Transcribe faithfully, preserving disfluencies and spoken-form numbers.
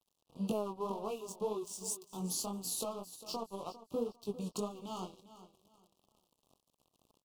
There were raised voices and some sort of trouble appeared to be going on.